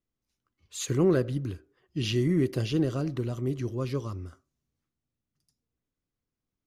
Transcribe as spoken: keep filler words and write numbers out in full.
Selon la Bible, Jéhu est un général de l'armée du roi Joram.